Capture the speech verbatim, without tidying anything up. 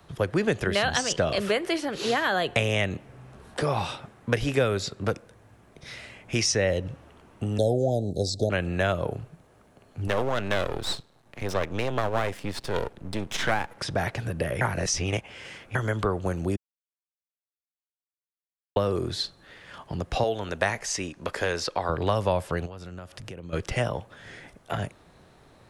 Like, we've been through no, some I mean, stuff. Been through some, yeah, like. And, God, but he goes, but he said, no one is going to know. No one knows. He's like, me and my wife used to do tracks back in the day. God, I seen it. I remember when we clothes on the pole in the back seat because our love offering wasn't enough to get a motel. Uh,